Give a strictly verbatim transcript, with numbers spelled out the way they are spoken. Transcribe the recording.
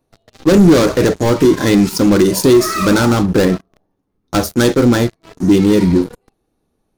When you are at a party and somebody says banana bread, a sniper might be near you.